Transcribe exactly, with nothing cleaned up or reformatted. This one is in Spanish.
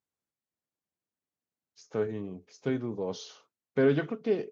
Estoy, estoy dudoso. Pero yo creo que